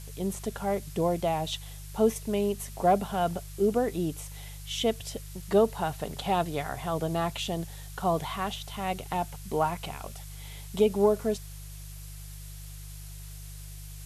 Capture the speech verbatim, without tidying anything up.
Instacart, DoorDash, Postmates, Grubhub, Uber Eats, Shipped, GoPuff, and Caviar held an action called hashtag App Blackout. Gig workers